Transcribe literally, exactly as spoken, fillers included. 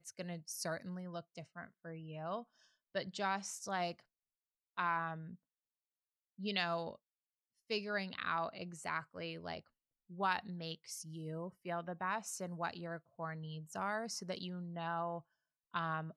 it's going to certainly look different for you. But just like, um, you know, figuring out exactly like what makes you feel the best and what your core needs are so that you know um,